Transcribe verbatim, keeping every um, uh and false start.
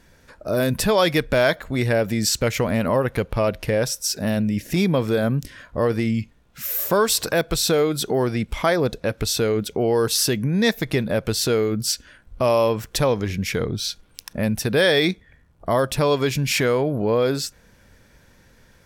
Uh, until I get back, we have these special Antarctica podcasts, and the theme of them are the first episodes or the pilot episodes or significant episodes of television shows. And today, our television show was